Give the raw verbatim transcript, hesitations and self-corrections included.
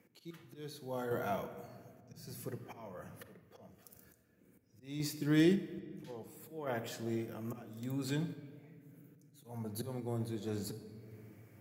keep this wire out. This is for the power, for the pump. These three, well four actually, I'm not using. So what I'm gonna do, I'm going to just